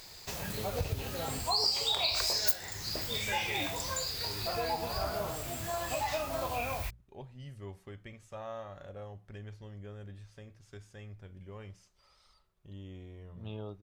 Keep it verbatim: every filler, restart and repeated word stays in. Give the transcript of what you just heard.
Horrível foi pensar, era o prêmio, se não me engano, era de cento e sessenta bilhões. E... Meu Deus.